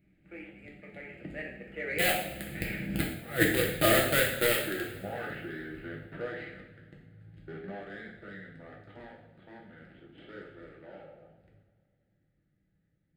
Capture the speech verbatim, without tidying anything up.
Increase the information minute material. Right, but I think that is Marcy's impression. There's not anything in my com comments that says that at all.